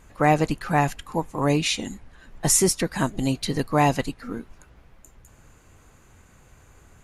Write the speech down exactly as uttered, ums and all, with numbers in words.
Gravity Craft Corporation, a sister company to the Gravity Group.